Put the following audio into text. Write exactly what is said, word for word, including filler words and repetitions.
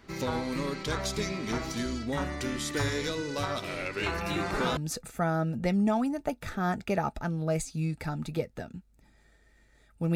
Phone or texting if you want to stay alive. If you comes from them knowing that they can't get up unless you come to get them.